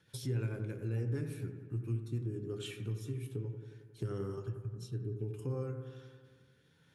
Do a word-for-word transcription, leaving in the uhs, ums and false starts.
qui a la, la, l'A M F, l'autorité des, des marchés financiers, justement, qui a un référentiel de contrôle,